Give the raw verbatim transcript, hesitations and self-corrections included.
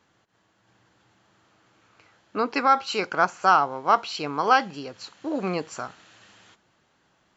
ну ты вообще красава вообще молодец умница